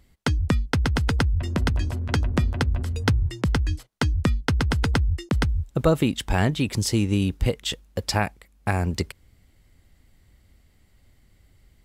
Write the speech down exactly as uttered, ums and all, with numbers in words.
Above each pad you can see the pitch, attack and decay.